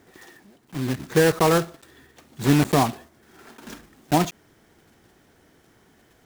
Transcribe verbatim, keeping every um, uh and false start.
and the clear color is in the front. Once